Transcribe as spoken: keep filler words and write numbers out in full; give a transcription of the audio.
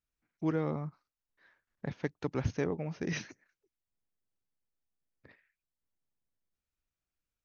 Puro efecto placebo, como se dice.